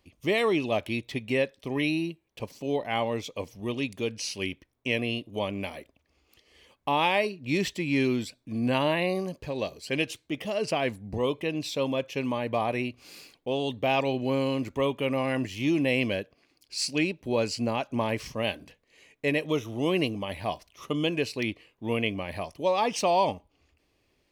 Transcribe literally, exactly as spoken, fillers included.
very lucky to get three to four hours of really good sleep any one night. I used to use nine pillows, and it's because I've broken so much in my body, old battle wounds, broken arms, you name it. Sleep was not my friend, and it was ruining my health, tremendously ruining my health. Well, I saw